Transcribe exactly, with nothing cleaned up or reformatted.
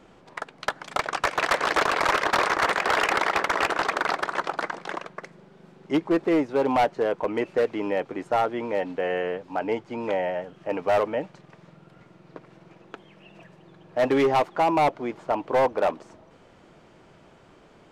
Equity is very much uh, committed in uh, preserving and uh, managing uh, environment. And we have come up with some programs